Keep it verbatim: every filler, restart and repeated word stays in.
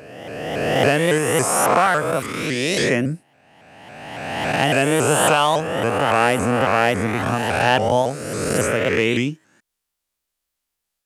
and it sparks in, and then there's a cell that divides and divides and becomes a tadpole, just like a baby.